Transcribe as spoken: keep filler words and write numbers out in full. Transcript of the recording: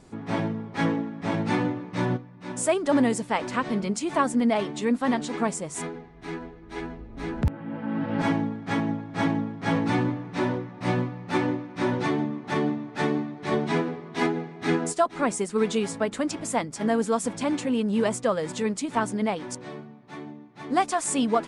Same dominoes effect happened in two thousand eight during financial crisis. Stock prices were reduced by twenty percent and there was loss of ten trillion U S dollars during two thousand eight. Let us see what